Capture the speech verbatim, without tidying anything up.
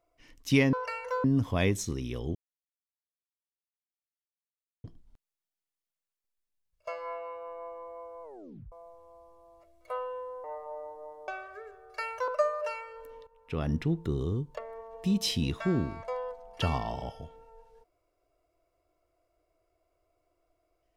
兼怀子由。转朱阁，低绮户，照